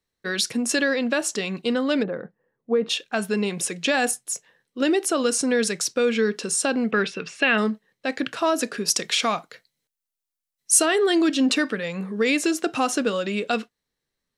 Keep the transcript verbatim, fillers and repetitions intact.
consider investing in a limiter, which, as the name suggests, limits a listener's exposure to sudden bursts of sound that could cause acoustic shock. Sign language interpreting raises the possibility of